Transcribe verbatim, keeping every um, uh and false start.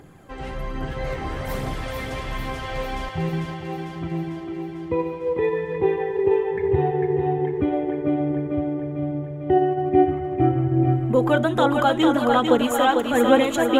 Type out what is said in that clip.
भोकरदन तालुक्यातील धावडा परिसरात हरभऱ्याच्या